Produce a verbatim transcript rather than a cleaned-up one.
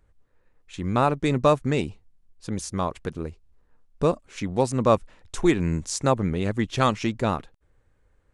"She might have been above me," said Missus March bitterly, "but she wasn't above twitting and snubbing me every chance she got."